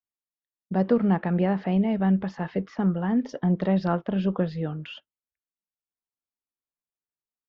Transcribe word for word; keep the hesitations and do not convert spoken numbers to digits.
Va tornar a canviar de feina i van passar fets semblants en tres altres ocasions.